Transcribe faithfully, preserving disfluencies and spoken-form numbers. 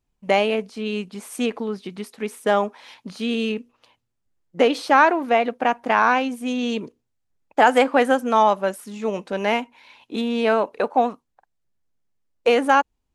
Ideia de de ciclos, de destruição, de deixar o velho para trás e trazer coisas novas junto, né. E eu eu con